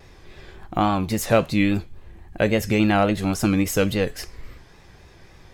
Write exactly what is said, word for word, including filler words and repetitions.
um, just helped you, I guess, gain knowledge on some of these subjects.